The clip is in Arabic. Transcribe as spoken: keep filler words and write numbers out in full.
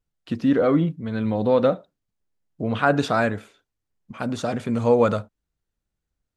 كتير قوي من الموضوع ده، ومحدش عارف محدش عارف ان هو ده.